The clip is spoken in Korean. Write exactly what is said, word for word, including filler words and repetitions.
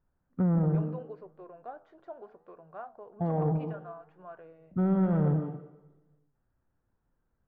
뭐 음, 영동고속도로인가 춘천고속도로인가 그거 엄청 어, 막히잖아 주말에. 음.